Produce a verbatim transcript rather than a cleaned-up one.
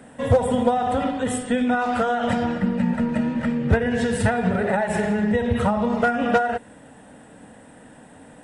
Қосылатын үстім ақы бірінші сәуір әзірлі деп қабылдандар.